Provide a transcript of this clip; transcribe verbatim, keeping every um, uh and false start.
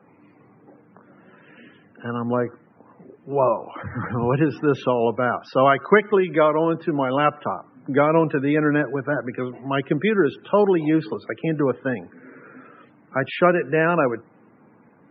And I'm like, whoa, what is this all about? So I quickly got onto my laptop, got onto the internet with that because my computer is totally useless. I can't do a thing. I'd shut it down. I would